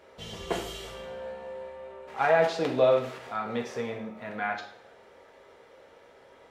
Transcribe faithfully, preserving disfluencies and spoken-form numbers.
I actually love uh, mixing and, and matching.